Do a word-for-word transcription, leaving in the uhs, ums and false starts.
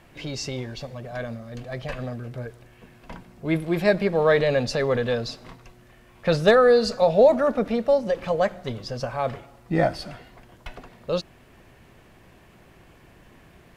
P C or something like that. I don't know. I, I can't remember, but we've, we've had people write in and say what it is. Because there is a whole group of people that collect these as a hobby. Yes.